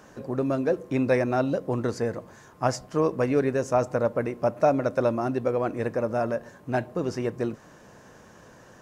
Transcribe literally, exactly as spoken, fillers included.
குடும்பங்கள் இன்றைய நாளில் ஒன்று சேரும். அஸ்ட்ரோ பயோரித சாஸ்திரப்படி பத்தாம் இடத்துல மாந்தி பகவான் இருக்கிறதால நட்பு விஷயத்தில்